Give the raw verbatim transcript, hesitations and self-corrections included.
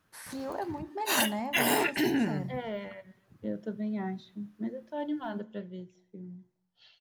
Frio é muito melhor, né? Vamos ser sinceros. É, eu também acho. Mas eu tô animada pra ver esse filme.